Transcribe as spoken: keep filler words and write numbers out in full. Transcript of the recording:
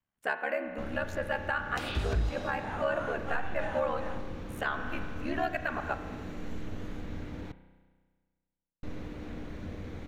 जाकडेन दुर्लक्ष जाता आनी गरजे भायर कर भरतात तें पळोवन सामकी तिडक येता म्हाका.